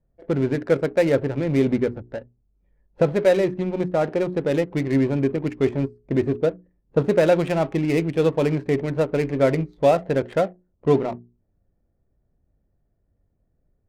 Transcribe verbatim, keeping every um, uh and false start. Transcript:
पर विजिट कर सकता है या फिर हमें मेल भी कर सकता है। सबसे पहले स्कीम को हम स्टार्ट करें उससे पहले क्विक रिवीजन देते हैं कुछ क्वेश्चंस के बेसिस पर। सबसे पहला क्वेश्चन आपके लिए है, which of the following statements are correct regarding स्वास्थ्य रक्षा प्रोग्राम।